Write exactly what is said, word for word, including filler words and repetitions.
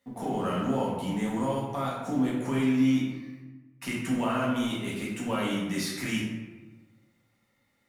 Ancora luoghi in Europa come quelli che tu ami e che tu hai descritto